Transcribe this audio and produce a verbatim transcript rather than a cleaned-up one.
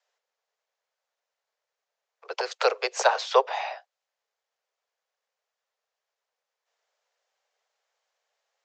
بتفطر بيتزا على الصبح؟